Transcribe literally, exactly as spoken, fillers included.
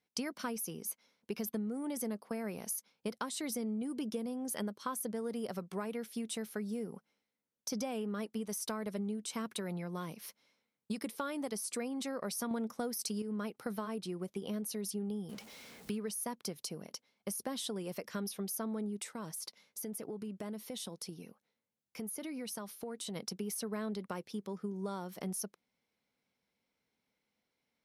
Dear Pisces, because the moon is in Aquarius, it ushers in new beginnings and the possibility of a brighter future for you. Today might be the start of a new chapter in your life. You could find that a stranger or someone close to you might provide you with the answers you need. Be receptive to it, especially if it comes from someone you trust, since it will be beneficial to you. Consider yourself fortunate to be surrounded by people who love and support.